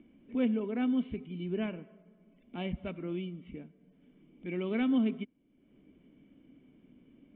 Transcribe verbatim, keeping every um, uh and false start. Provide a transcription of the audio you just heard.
pues logramos equilibrar a esta provincia, pero logramos equilibrar